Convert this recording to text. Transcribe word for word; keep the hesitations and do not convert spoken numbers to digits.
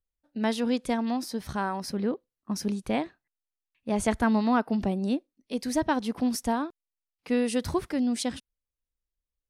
majoritairement se fera en solo, en solitaire, et à certains moments accompagné. Et tout ça part du constat que je trouve que nous cherchons